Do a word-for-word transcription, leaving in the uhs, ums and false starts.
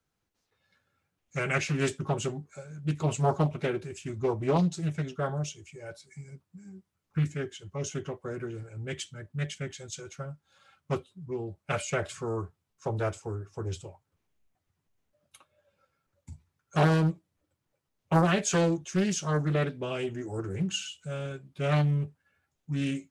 And actually, this becomes a, uh, becomes more complicated if you go beyond infix grammars, if you add uh, prefix and postfix operators and, and mix, mix fix, et cetera. But we'll abstract for from that for for this talk. Um, all right, so trees are related by reorderings. Uh, then we